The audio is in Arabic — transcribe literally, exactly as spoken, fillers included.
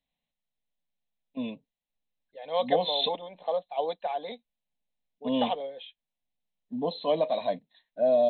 امم يعني هو كان بص. موجود وانت خلاص اتعودت عليه امم واتسحب يا باشا. بص اقول لك على حاجه.